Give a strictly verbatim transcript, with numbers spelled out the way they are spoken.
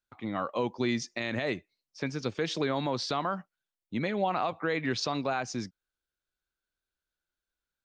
rocking our Oakleys. And hey, since it's officially almost summer, you may want to upgrade your sunglasses